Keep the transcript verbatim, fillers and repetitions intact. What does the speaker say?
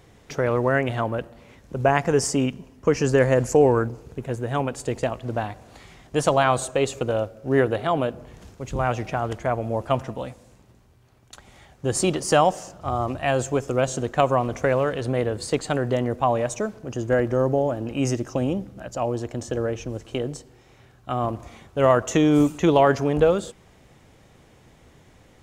trailer wearing a helmet. The back of the seat pushes their head forward because the helmet sticks out to the back. This allows space for the rear of the helmet, which allows your child to travel more comfortably. The seat itself, um, as with the rest of the cover on the trailer, is made of six hundred denier polyester, which is very durable and easy to clean. That's always a consideration with kids. Um, there are two, two large windows.